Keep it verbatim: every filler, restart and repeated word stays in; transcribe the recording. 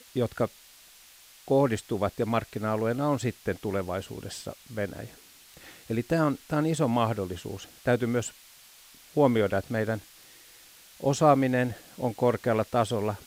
jotka kohdistuvat ja markkina-alueena on sitten tulevaisuudessa Venäjä. Eli tämä on, tämä on iso mahdollisuus. Täytyy myös huomioida, että meidän osaaminen on korkealla tasolla,